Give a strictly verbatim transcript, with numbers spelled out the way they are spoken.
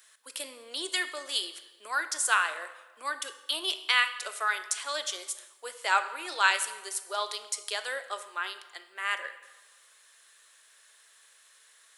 We can neither believe, nor desire, nor do any act of our intelligence without realizing this welding together of mind and matter.